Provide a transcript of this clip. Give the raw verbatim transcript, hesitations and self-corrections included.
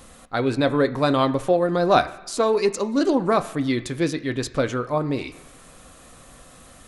I was never at Glenarm before in my life, so it's a little rough for you to visit your displeasure on me.